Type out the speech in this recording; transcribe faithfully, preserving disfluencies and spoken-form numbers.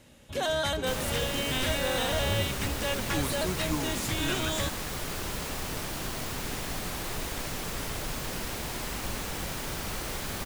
كانت صغيرة كنت الحسن تنتشر